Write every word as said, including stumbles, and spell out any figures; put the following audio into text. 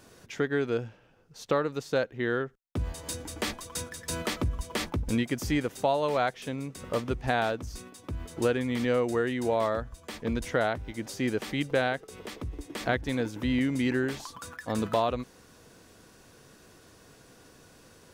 Trigger the start of the set here. And you can see the follow action of the pads letting you know where you are in the track. You can see the feedback acting as V U meters on the bottom.